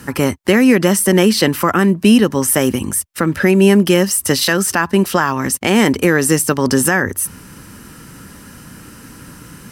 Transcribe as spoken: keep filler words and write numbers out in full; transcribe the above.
Market. They're your destination for unbeatable savings, from premium gifts to show-stopping flowers and irresistible desserts.